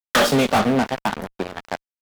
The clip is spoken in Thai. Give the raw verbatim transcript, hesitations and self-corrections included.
ดัชนีต่อขึ้นมาแค่สามนาทีนะครับ